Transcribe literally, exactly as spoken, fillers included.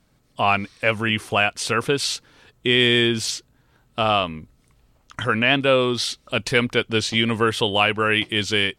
on every flat surface is um, Hernando's attempt at this universal library. Is it